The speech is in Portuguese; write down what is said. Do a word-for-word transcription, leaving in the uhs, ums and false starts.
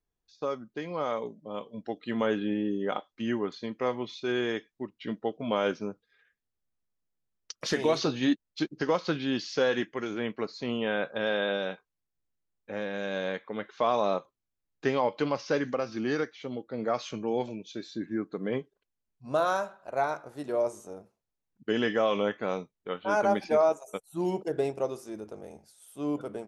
sabe, tem uma, uma- um pouquinho mais de appeal, assim, para você curtir um pouco mais, né? Você Sim. gosta de, você gosta de série, por exemplo, assim, é, é, é, como é que fala? Tem, ó, tem uma série brasileira que chama O Cangaço Novo, não sei se você viu também. Maravilhosa. Bem legal, né, cara? Eu achei também Maravilhosa, sensacional. super bem produzida também. Super bem